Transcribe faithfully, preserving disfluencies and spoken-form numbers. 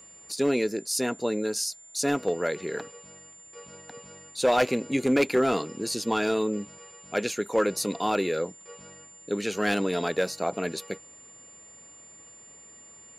it's doing is it's sampling this sample right here. So I can you can make your own. This is my own. I just recorded some audio. It was just randomly on my desktop, and I just picked